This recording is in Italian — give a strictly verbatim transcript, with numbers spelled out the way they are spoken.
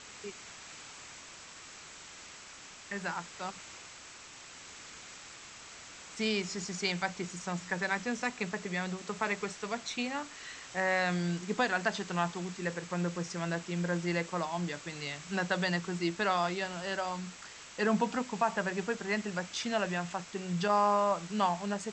Sì, esatto. Sì, sì, sì, sì, infatti si sono scatenati un sacco, infatti abbiamo dovuto fare questo vaccino, ehm, che poi in realtà ci è tornato utile per quando poi siamo andati in Brasile e Colombia, quindi è andata bene così, però io ero, ero un po' preoccupata perché poi praticamente il vaccino l'abbiamo fatto il giorno, no, una settimana